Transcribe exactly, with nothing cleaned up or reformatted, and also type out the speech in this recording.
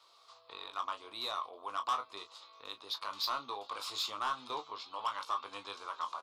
eh, la mayoría o buena parte eh, descansando o profesionando, pues no van a estar pendientes de la campaña.